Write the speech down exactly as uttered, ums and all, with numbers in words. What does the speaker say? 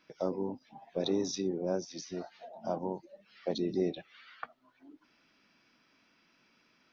abo barezi bazize abo barerera